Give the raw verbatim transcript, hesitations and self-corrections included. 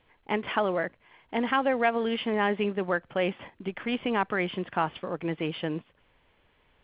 and telework, and how they're revolutionizing the workplace, decreasing operations costs for organizations.